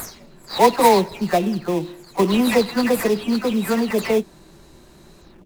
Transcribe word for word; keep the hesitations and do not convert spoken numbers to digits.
Otro hospitalito con una inversión de trescientos millones de pesos.